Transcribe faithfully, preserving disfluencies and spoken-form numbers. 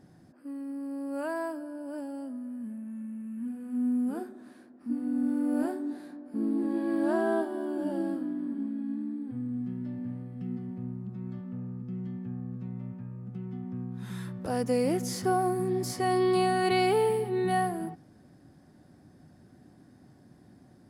Падает солнце, не время.